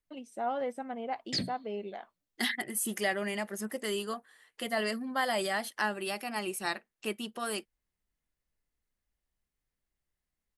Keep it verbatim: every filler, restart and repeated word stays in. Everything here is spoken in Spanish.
Realizado de esa manera, Isabela. Sí, claro, nena, por eso es que te digo que tal vez un balayage habría que analizar qué tipo de